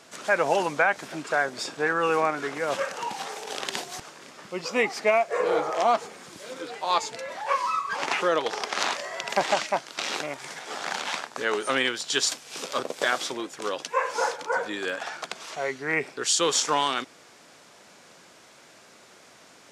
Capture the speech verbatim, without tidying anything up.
I had to hold them back a few times. They really wanted to go. What'd you think, Scott? It was awesome. It was awesome. Incredible. Yeah, it was, I mean, it was just an absolute thrill to do that. I agree. They're so strong.